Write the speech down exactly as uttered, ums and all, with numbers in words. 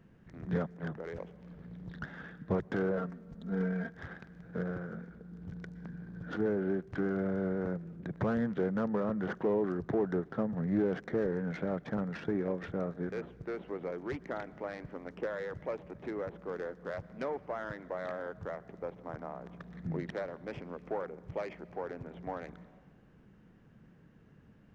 Yeah, everybody yeah. else. But um, uh, uh, says that uh, the planes, their number undisclosed, reported to have come from U S carrier in the South China Sea off South Italy. This, this was a recon plane from the carrier plus the two escort aircraft. No firing by our aircraft, to the best of my knowledge. Mm-hmm. We've had our mission report, a flash report in this morning.